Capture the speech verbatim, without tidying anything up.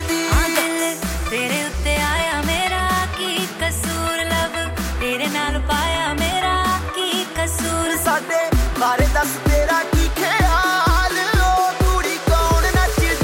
हाँ दिल तेरे उत्ते आया मेरा की कसूर, लब तेरे नाल पाया मेरा की कसूर। साडे बारे दस तेरा की ख्याल